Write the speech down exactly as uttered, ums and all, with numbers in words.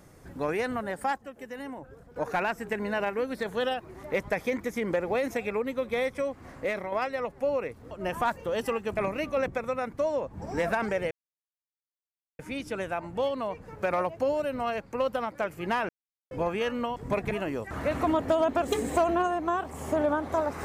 Gobierno nefasto el que tenemos. Ojalá se terminara luego y se fuera esta gente sin vergüenza que lo único que ha hecho es robarle a los pobres. Nefasto, eso es lo que a los ricos les perdonan todo, les dan beneficios, les dan bonos, pero a los pobres nos explotan hasta el final. Gobierno, ¿por qué vino yo? Es como toda persona, además, se levanta a las